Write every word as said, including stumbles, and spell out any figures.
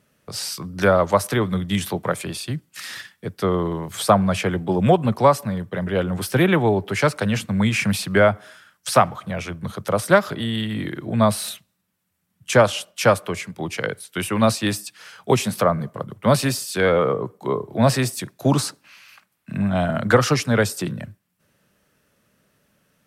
для востребованных диджитал-профессий. Это в самом начале было модно, классно и прям реально выстреливало. То сейчас, конечно, мы ищем себя в самых неожиданных отраслях, и у нас час, часто очень получается. То есть у нас есть очень странный продукт. У нас есть, у нас есть курс горшочные растения.